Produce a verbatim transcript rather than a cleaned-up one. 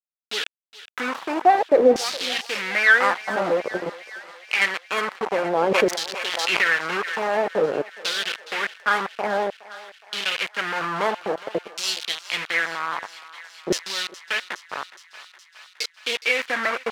Do you see that? It was into marriage absolutely. And into their life as either a new parent or a third or fourth time parent. You know, it's a momentous occasion in their lives. We're It is amazing.